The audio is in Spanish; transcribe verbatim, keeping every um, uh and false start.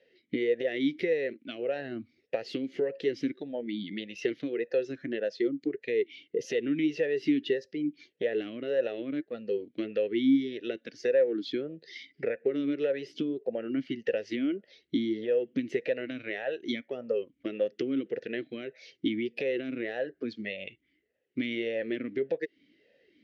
Eh, de ahí que ahora pasó un Froakie a ser como mi, mi inicial favorito de esa generación, porque este, en un inicio había sido Chespin, y a la hora de la hora, cuando, cuando vi la tercera evolución, recuerdo haberla visto como en una filtración, y yo pensé que no era real, y ya cuando, cuando tuve la oportunidad de jugar y vi que era real, pues me, me, me rompió un poquito